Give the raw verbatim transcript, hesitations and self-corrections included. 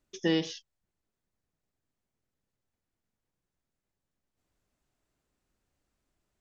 Richtig.